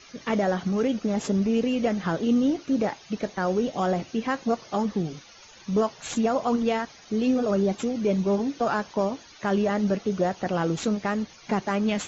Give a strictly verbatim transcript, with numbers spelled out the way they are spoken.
adalah muridnya sendiri dan hal ini tidak diketahui oleh pihak Bok Ong Hu. Bok Xiao Ong Ya, Ling Loyacu dan Gong Toako, kalian bertiga terlalu sungkan, katanya